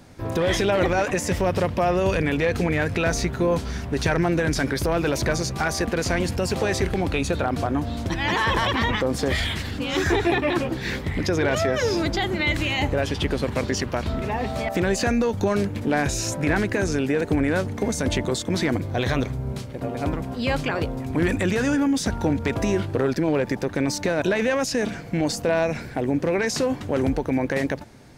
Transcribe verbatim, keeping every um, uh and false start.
Te voy a decir la verdad, este fue atrapado en el Día de Comunidad Clásico de Charmander en San Cristóbal de las Casas hace tres años. Entonces se puede decir como que hice trampa, ¿no? Entonces, muchas gracias. Muchas gracias. Gracias, chicos, por participar. Gracias. Finalizando con las dinámicas del Día de Comunidad. ¿Cómo están, chicos? ¿Cómo se llaman? Alejandro. ¿Qué tal, Alejandro? Y yo, Claudia. Muy bien, el día de hoy vamos a competir por el último boletito que nos queda. La idea va a ser mostrar algún progreso o algún Pokémon que hayan capturado.